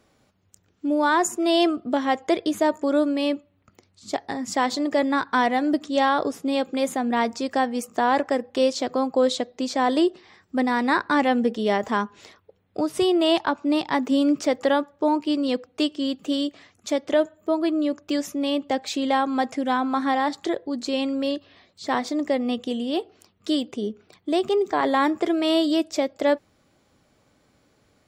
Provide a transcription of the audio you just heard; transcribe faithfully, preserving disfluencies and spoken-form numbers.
मुआस ने बहत्तर ईसा पूर्व में शासन करना आरंभ किया। उसने अपने साम्राज्य का विस्तार करके शकों को शक्तिशाली बनाना आरंभ किया था। उसी ने अपने अधीन क्षत्रपों की नियुक्ति की थी। क्षत्रपों की नियुक्ति उसने तक्षशिला, मथुरा, महाराष्ट्र, उज्जैन में शासन करने के लिए की थी। लेकिन कालांतर में ये क्षत्रप